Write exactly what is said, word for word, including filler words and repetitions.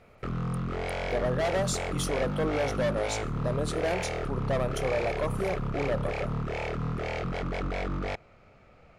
De vegades, i sobretot les dones de més grans, portaven sobre la còfia una toca.